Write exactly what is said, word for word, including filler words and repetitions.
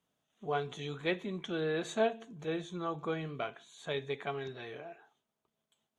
"Once you get into the desert, there's no going back," said the camel driver.